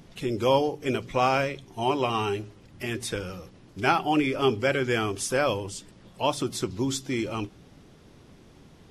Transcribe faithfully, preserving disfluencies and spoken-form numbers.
can go and apply online and to not only um, better themselves, also to boost the um,